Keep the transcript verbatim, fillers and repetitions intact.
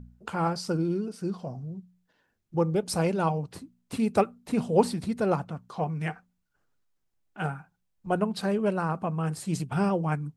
ลูกค้าซื้อซื้อของบนเว็บไซต์เราที่ที่โฮสต์อยู่ที่ตลาด .com เนี่ยอ่ามันต้องใช้เวลาประมาณสี่สิบห้าวัน